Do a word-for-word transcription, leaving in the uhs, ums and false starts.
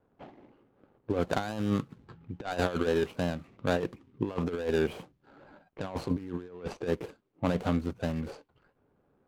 Look, I'm a diehard Raiders fan, right? Love the Raiders. Can also be realistic when it comes to things.